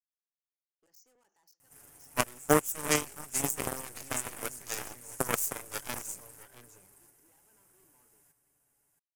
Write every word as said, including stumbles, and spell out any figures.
But unfortunately, these only came with a four-cylinder engine.